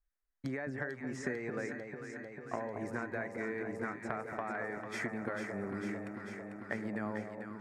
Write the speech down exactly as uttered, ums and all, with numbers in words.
You guys heard me say, like, oh, he's not that good, he's not top five shooting guard in the league, and you know,